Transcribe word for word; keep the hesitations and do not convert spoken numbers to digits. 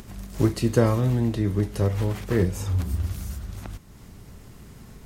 Wyt ti dal yn mynd i fwyta'r holl beth?